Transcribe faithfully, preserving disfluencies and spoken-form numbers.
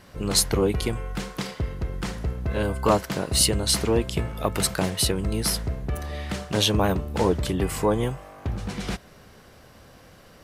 настройки, вкладка «Все настройки», опускаемся вниз, нажимаем «О телефоне».